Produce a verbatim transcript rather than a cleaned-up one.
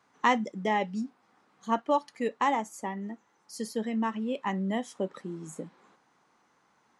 ad-Dabi rapporte que Al-Hasan se serait marié à neuf reprises.